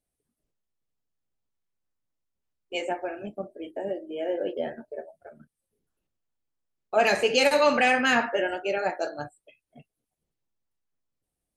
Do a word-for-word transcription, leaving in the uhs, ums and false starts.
Y esas fueron mis compritas del día de hoy, ya no quiero comprar más. Bueno, sí quiero comprar más, pero no quiero gastar más.